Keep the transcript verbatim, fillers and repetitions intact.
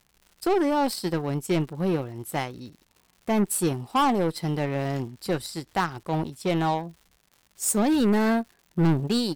做的要死的文件不会有人在意，但简化流程的人就是大功一件咯。所以呢，努力